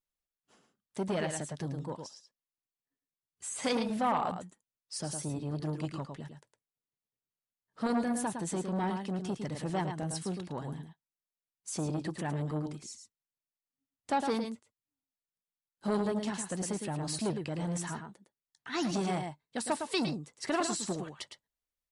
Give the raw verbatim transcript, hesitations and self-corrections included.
Det är deras sätt att umgås. Säg vad, sa Siri och drog i kopplet. Hunden satte sig på marken och tittade förväntansfullt på henne. Siri tog fram en godis. Ta fint. Hunden kastade sig fram och slukade hennes hand. Aj, jag sa fint. Ska det vara så svårt?